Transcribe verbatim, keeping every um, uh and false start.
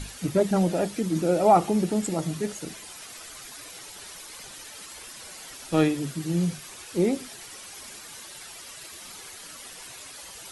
الفاكهة متأكد؟ انت اوعى تكون بتنصب عشان تكسب. طيب دي ايه؟